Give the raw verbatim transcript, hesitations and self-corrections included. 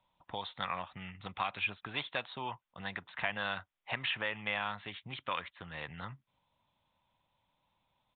posten dann auch noch ein sympathisches Gesicht dazu und dann gibt es keine Hemmschwellen mehr, sich nicht bei euch zu melden, ne?